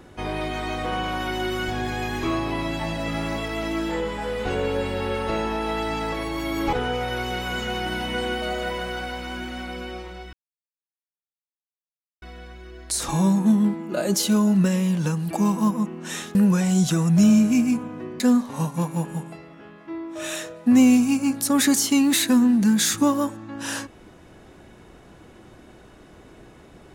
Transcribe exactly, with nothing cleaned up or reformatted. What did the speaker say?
从来就没冷过，因为有你身后。你总是轻声地说